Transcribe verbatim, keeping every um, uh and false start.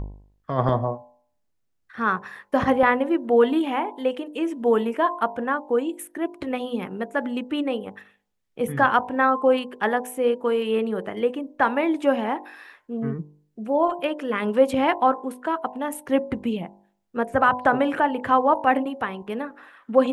हाँ हाँ हाँ। हाँ। तो हरियाणवी बोली है, लेकिन इस बोली का अपना कोई स्क्रिप्ट नहीं है, मतलब लिपि नहीं है। इसका हम्म अपना कोई अलग से कोई ये नहीं होता। लेकिन तमिल जो है न, हम्म। वो एक लैंग्वेज है और उसका अपना स्क्रिप्ट भी है। मतलब आप तमिल का लिखा हुआ पढ़ नहीं पाएंगे ना। वो